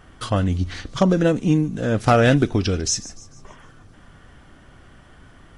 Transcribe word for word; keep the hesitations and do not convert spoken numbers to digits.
خانگی. میخوام ببینم این فرایند به کجا رسید.